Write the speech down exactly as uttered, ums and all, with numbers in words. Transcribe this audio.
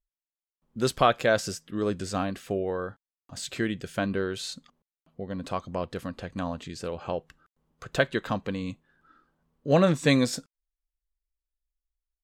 This podcast is really designed for security defenders. We're going to talk about different technologies that will help protect your company. One of the things